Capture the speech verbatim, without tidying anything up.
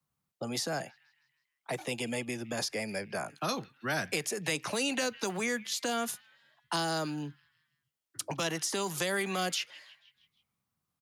let me say, I think it may be the best game they've done. Oh, rad. It's They cleaned up the weird stuff, um, but it's still very much